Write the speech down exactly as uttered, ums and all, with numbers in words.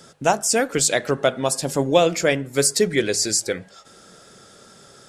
That circus acrobat must have a well-trained vestibular system.